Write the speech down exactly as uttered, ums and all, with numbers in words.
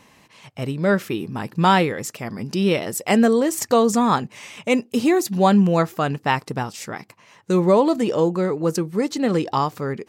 Eddie Murphy, Mike Myers, Cameron Diaz, and the list goes on. And here's one more fun fact about Shrek. The role of the ogre was originally offered